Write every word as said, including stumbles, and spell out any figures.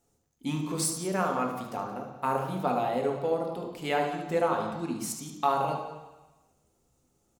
In costiera amalfitana arriva l'aeroporto che aiuterà i turisti a